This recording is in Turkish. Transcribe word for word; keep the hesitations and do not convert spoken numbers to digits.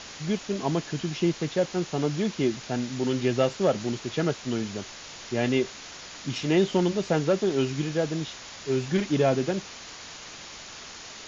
özgürsün ama kötü bir şey seçersen sana diyor ki sen bunun cezası var. Bunu seçemezsin o yüzden. Yani işin en sonunda sen zaten özgür iraden özgür iradeden